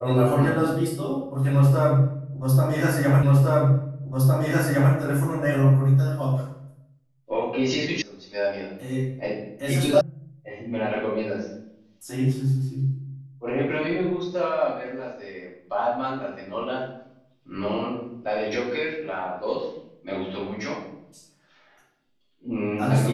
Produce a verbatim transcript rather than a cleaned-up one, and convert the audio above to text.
A lo mejor ya lo has visto, porque no está, no está mi hija se llama, no está, no está mi hija se llama el teléfono negro, Conita de Hawk. Ok, sí he escuchado, sí me da miedo. Eh, Eh, ¿Y esa tú está, eh, me la recomiendas? sí, sí, sí, sí. Por ejemplo, a mí me gusta ver las de Batman, las de Nolan. No, la del Joker, la dos me gustó mucho. Mm, ¿Has visto también